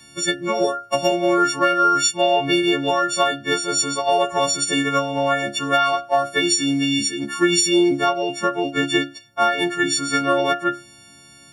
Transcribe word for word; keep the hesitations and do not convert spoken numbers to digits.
Is it not a whole wide range of small, medium, large-sized businesses all across the state of Illinois and throughout are facing these increasing double, triple-digit uh, increases in their electric